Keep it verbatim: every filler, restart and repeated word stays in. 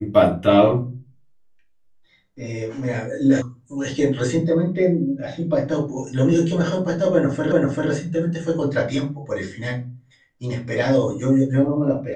impactado. Eh, mira, la- es que recientemente, así impactado, lo único que me dejó impactado, pero no fue, bueno, fue recientemente, fue Contratiempo por el final inesperado. Yo, yo, yo no me lo esperaba.